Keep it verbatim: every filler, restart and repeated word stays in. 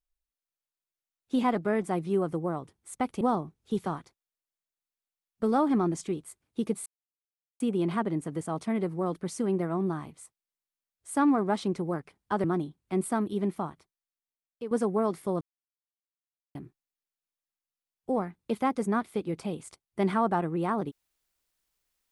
He had a bird's-eye view of the world, spectating. Whoa, he thought. Below him on the streets, he could see the inhabitants of this alternative world pursuing their own lives. Some were rushing to work, other money, and some even fought. It was a world full of him. Or, if that does not fit your taste, then how about a reality